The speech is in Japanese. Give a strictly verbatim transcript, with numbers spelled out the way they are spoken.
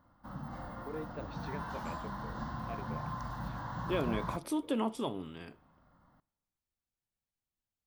これ言ったらしちがつだからちょっとあれだ。だよね、カツオって夏だもんね。